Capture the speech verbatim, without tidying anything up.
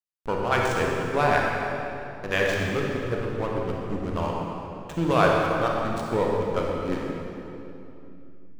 For my sake, laugh, and as she looked at the wonderment moving on, two lives could not be spoiled because of you.